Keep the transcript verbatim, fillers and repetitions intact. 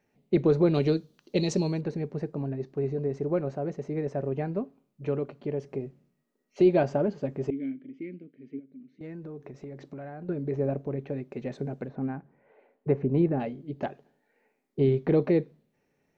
Y pues bueno, yo en ese momento sí me puse como en la disposición de decir, bueno, ¿sabes? Se sigue desarrollando. Yo lo que quiero es que siga, ¿sabes? O sea, que siga creciendo, que se siga conociendo, que siga explorando, en vez de dar por hecho de que ya es una persona definida y, y tal. Y creo que